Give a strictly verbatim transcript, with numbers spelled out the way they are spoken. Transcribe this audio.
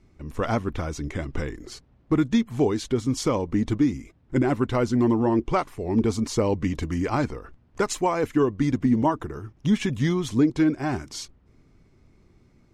for advertising campaigns. But a deep voice doesn't sell B two B, and advertising on the wrong platform doesn't sell B two B either. That's why if you're a B two B marketer, you should use LinkedIn ads.